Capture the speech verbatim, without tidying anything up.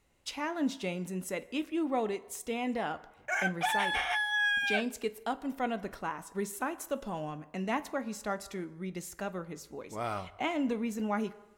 challenged James and said, if you wrote it, stand up and recite it. James gets up in front of the class, recites the poem, and that's where he starts to rediscover his voice. Wow. And the reason why he